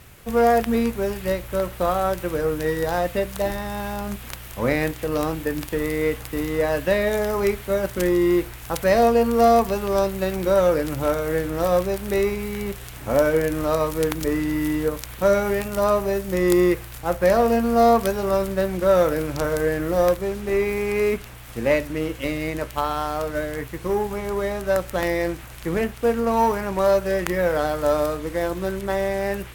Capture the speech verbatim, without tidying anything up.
I'd meet with a deck of cards, well, I sit down. I went to London City, I was there a week or three. I fell in love with a London girl and her in love with me. Her in love with me, oh, her in love with me. I fell in love with a London girl and her in love with me. She led me in a parlor, she cooled me with a fan. She whispered low in her mother's ear, I love the gambling man.